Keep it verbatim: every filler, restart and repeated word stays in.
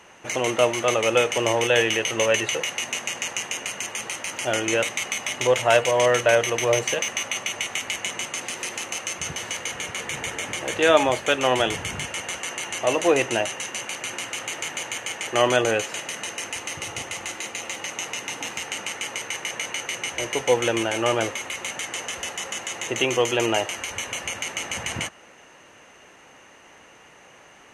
এখন উল্টা উল্টা লগালে একো নহ'লে ৰিলেটো লগাই দিছোঁ আৰু ইয়াত বহুত হাই পাৱাৰ ডায়োড লগোৱা হৈছে এতিয়া মসফেট নৰ্মেল অলপো হিট নাই নৰ্মেল হৈ আছে একো প্ৰব্লেম নাই নৰ্মেল হিটিং প্ৰব্লেম নাই